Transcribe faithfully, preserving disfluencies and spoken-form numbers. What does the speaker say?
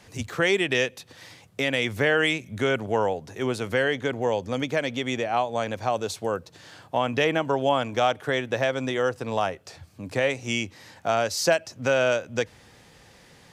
He created it in a very good world. It was a very good world. Let me kind of give you the outline of how this worked. On day number one, God created the heaven, the earth, and light. Okay? He uh, set the, the